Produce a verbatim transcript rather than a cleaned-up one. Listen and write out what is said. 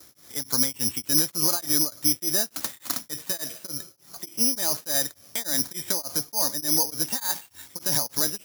information sheets. And this is what I do. Look, do you see this? It said, so the email said, Aaron, please fill out this form. And then what was attached was the health registration.